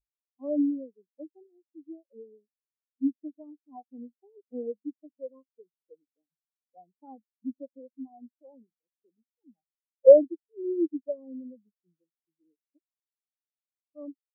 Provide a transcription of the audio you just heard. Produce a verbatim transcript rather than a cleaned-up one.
anlıyorum. O zaman size e, Instagram sayfanızdan e, bir fotoğraf göstereceğim. Yani sadece bir fotoğrafın aynısı olmayacak tabii ama oradaki ürün dizaynını düşündüm sizin için. Hem